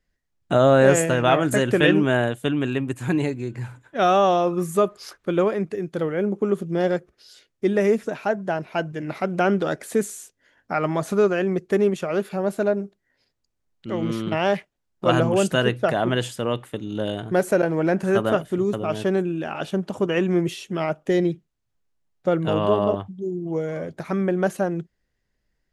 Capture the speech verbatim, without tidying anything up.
اه يا اسطى، يبقى آه، عامل زي احتجت الفيلم، العلم. فيلم الليمبي تمانية جيجا. اه بالظبط. فاللي هو انت انت لو العلم كله في دماغك، ايه اللي هيفرق حد عن حد؟ ان حد عنده اكسس على مصادر العلم التاني مش عارفها مثلا، او مش امم. معاه، واحد ولا هو انت تدفع مشترك عامل فلوس اشتراك في مثلا، ولا انت تدفع الخدم في فلوس الخدمات. عشان ال... عشان تاخد علم مش مع التاني. فالموضوع اه. برضه آه، تحمل مثلا